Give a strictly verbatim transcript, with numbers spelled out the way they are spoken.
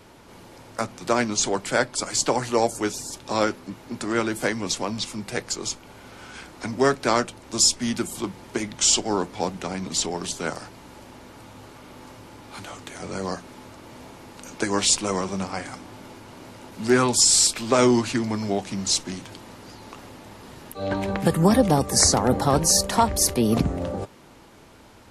at the dinosaur tracks. I started off with uh, the really famous ones from Texas and worked out the speed of the big sauropod dinosaurs there. And oh dear, they were, they were slower than I am. Real slow human walking speed. But what about the sauropods' top speed?